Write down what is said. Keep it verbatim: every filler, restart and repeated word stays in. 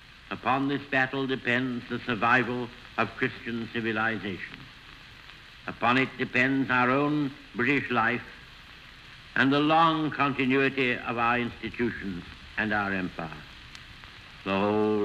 Upon this battle depends the survival of Christian civilization. Upon it depends our own British life and the long continuity of our institutions and our empire. The whole